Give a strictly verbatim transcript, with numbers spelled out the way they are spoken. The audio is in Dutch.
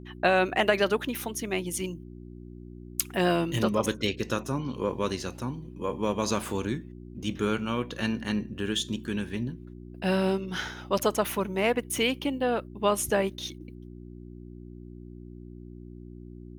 Um, en dat ik dat ook niet vond in mijn gezin. Um, en dat wat betekent dat dan? Wat, wat is dat dan? Wat, wat was dat voor u, die burn-out en, en de rust niet kunnen vinden? Um, wat dat, dat voor mij betekende, was dat ik